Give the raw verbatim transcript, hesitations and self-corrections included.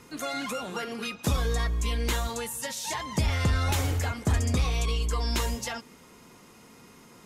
Vroom, vroom. When we pull up, you know it's a shutdown.